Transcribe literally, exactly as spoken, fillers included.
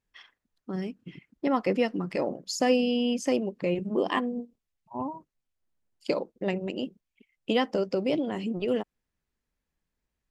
Đấy. Nhưng mà cái việc mà kiểu xây xây một cái bữa ăn nó kiểu lành mạnh ý, ý là tớ tớ biết là hình như là